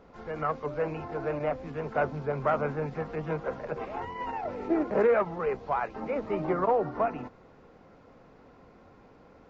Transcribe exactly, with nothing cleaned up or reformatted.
and uncles and nieces and nephews and cousins and brothers and sisters and, and everybody. This is your old buddy.